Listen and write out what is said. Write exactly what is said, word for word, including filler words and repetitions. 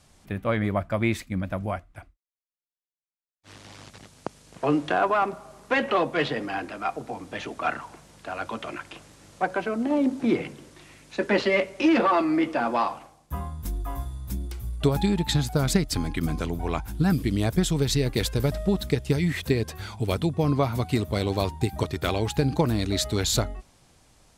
Se toimii vaikka viisikymmentä vuotta. On tää vaan peto pesemään tämä uponpesukarhu täällä kotonakin. Vaikka se on näin pieni. Se pesee ihan mitä vaan. tuhatyhdeksänsataaseitsemänkymmentäluvulla lämpimiä pesuvesiä kestävät putket ja yhteet ovat Upon vahva kilpailuvaltti kotitalousten koneellistuessa.